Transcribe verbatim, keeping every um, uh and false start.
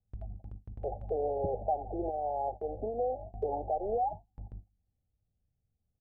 Este, Santino Gentile debutaría